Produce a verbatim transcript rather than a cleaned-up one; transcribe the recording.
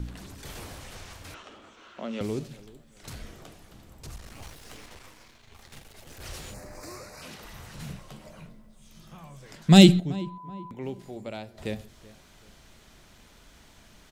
On je lud. Majku glupu, brate.